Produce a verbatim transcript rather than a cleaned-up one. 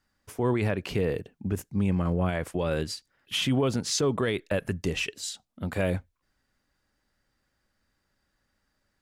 before we had a kid with me and my wife was she wasn't so great at the dishes. Okay.